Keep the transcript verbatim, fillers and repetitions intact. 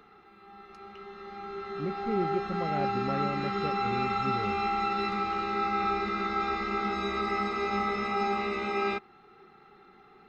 Nĩkĩĩ gĩtũmaga nduma yoneke ĩrĩ njirũ?